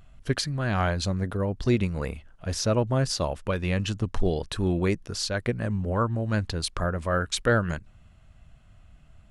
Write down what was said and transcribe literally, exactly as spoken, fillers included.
Fixing my eyes on the girl pleadingly, I settled myself by the edge of the pool to await the second and more momentous part of our experiment.